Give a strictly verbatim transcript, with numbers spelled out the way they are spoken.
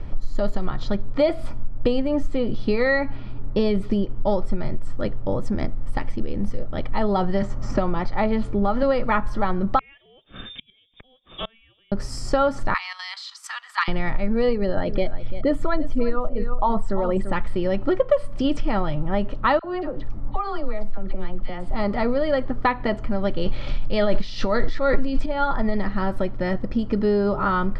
so, so much. Like this bathing suit here is the ultimate, like ultimate sexy bathing suit. Like I love this so much. I just love the way it wraps around the body. Looks so stylish, so designer. I really, really like it. Like it. This one this too one too is also really also sexy. Like look at this detailing. Like I would totally wear something like this, and I really like the fact that it's kind of like a, a like short, short detail, and then it has like the the peekaboo um